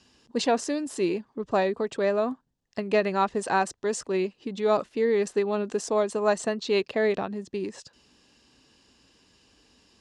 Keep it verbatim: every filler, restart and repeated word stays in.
"We shall soon see," replied Corchuelo, and getting off his ass briskly, he drew out furiously one of the swords the licentiate carried on his beast.